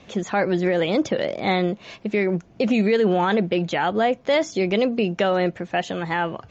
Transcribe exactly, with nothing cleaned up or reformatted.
his heart was really into it. And if you're if you really want a big job like this, you're going to be going professional, have